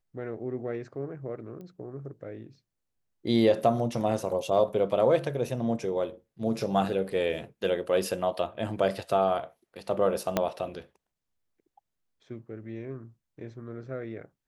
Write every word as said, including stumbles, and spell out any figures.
Bueno, Uruguay es como mejor, ¿no? Es como mejor país. Y está mucho más desarrollado, pero Paraguay está creciendo mucho igual, mucho más de lo que, de lo que por ahí se nota. Es un país que está, que está progresando bastante. Súper bien. Eso no lo sabía.